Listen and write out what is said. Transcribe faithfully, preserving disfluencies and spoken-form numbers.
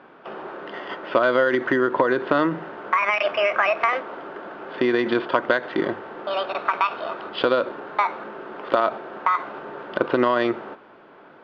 So I've already pre-recorded some. I've already pre-recorded some. See, they just talk back to you. See, they just talk back to you. Shut up. Shut up. Stop. Stop. That's annoying.